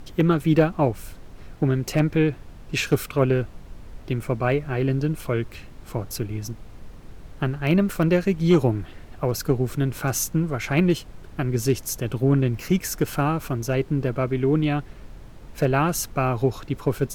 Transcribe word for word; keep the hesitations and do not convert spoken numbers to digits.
immer wieder auf, um im Tempel die Schriftrolle dem vorbeieilenden Volk vorzulesen. An einem von der Regierung ausgerufenen Fasten, wahrscheinlich angesichts der drohenden Kriegsgefahr von Seiten der Babylonier, verlas Baruch die Prophe-